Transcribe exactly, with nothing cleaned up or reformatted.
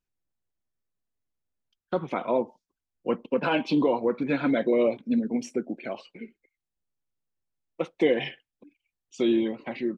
Shopify 哦，我我当然听过，我之前还买过你们公司的股票。呃对，所以还是